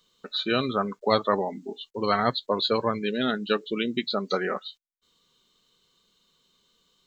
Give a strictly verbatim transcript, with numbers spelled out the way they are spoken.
accions en quatre bombos, ordenats pel seu rendiment en Jocs Olímpics anteriors.